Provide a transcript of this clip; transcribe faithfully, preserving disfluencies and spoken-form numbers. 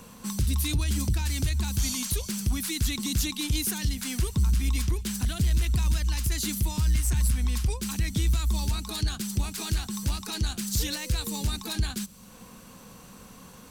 The thing where you carry make her feel it too. We feel jiggy jiggy inside living room. I be the groom. I don't they make her wet like say she fall inside swimming pool. I they give her for one corner, one corner, one corner. She like her for one corner.